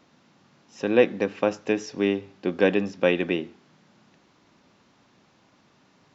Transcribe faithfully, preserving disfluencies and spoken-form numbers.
select the fastest way to Gardens by the Bay